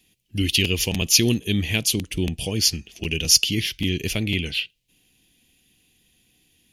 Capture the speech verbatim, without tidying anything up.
Durch die Reformation im Herzogtum Preußen wurde das Kirchspiel evangelisch.